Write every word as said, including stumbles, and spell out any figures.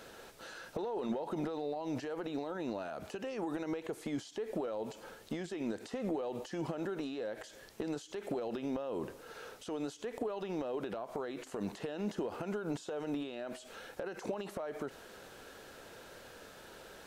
Hello and welcome to the Longevity Learning Lab. Today we're going to make a few stick welds using the TIG Weld two hundred E X in the stick welding mode. So in the stick welding mode it operates from ten to one hundred seventy amps at a twenty-five percent